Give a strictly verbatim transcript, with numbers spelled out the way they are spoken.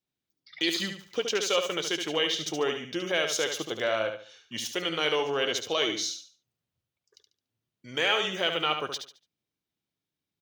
if you put yourself in a situation to where you do have sex with a guy, you spend the night over at his place, now you have an opportunity